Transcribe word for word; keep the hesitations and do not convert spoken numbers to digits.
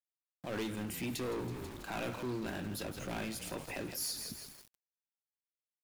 or even fetal caracal lambs are prized for pelts.